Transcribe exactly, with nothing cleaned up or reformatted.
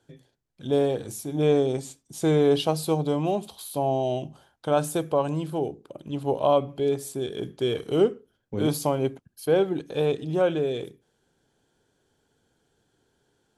Les, c'est- les, ces chasseurs de monstres sont classés par niveau. Niveau A, B, C et D, E. Eux Oui. sont les plus faibles. Et il y a les,